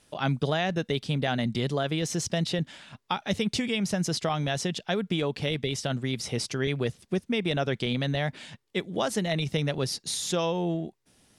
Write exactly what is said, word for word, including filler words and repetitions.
I'm glad that they came down and did levy a suspension. I think two games sends a strong message. I would be okay based on Reeves' history with with maybe another game in there. It wasn't anything that was so